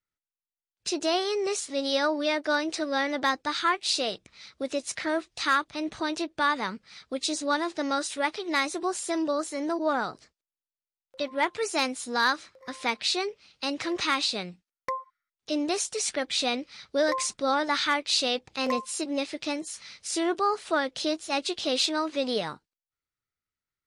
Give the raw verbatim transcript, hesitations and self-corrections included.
Today in this video we are going to learn about the heart shape, with its curved top and pointed bottom, which is one of the most recognizable symbols in the world. It represents love, affection, and compassion. In this description, we'll explore the heart shape and its significance, suitable for a kid's educational video.